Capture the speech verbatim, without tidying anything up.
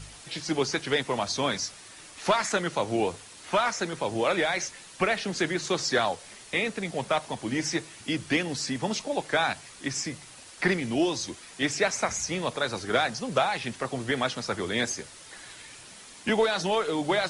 Se você tiver informações, faça-me o favor, faça-me o favor. Aliás, preste um serviço social, entre em contato com a polícia e denuncie. Vamos colocar esse criminoso, esse assassino atrás das grades. Não dá, gente, para conviver mais com essa violência. E o Goiás... O Goiás